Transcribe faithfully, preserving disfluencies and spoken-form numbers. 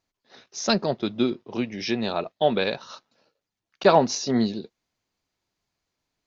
cinquante-deux rue du Général Ambert, quarante-six mille